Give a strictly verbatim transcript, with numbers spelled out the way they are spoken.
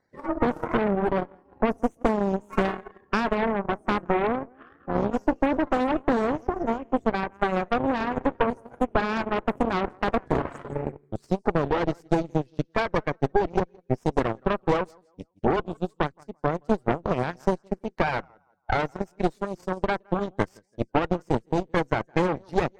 textura, consistência, aroma, sabor. Isso tudo tem um peso, né, que o jurado vai avaliar e depois se dá a nota final de cada peso. Os cinco melhores cases de cada categoria receberão troféus e todos os participantes vão ganhar certificado. As inscrições são gratuitas e podem ser feitas até o dia